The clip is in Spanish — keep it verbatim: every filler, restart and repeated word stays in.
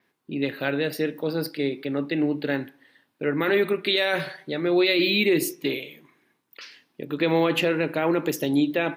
y dejar de hacer cosas que, que no te nutran. Pero hermano, yo creo que ya, ya me voy a ir, este, yo creo que me voy a echar acá una pestañita